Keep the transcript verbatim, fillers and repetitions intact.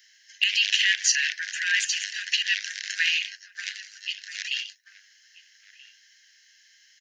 Eddie Cantor reprised his popular Broadway role in Ruby.